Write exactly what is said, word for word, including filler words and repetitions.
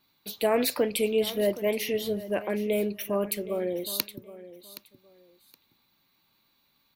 As Dance continues the adventures of the unnamed protagonist.